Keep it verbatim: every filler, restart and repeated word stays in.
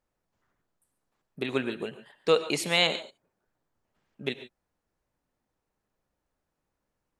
बिल्कुल बिल्कुल। तो इसमें बिल,